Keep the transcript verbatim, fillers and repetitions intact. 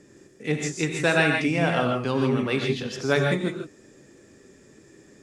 It's it's that idea of building relationships, because I think